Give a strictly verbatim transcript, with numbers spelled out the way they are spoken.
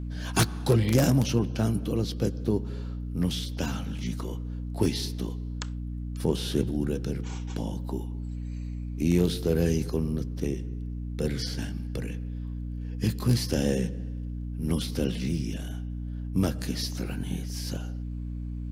Accogliamo soltanto l'aspetto nostalgico. Questo fosse pure per poco. Io starei con te per sempre. E questa è nostalgia. Ma che stranezza.